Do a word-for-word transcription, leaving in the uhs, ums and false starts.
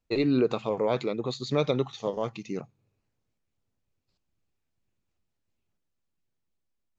ايه التفرعات اللي عندكم؟ اصل سمعت عندكم تفرعات كتيره.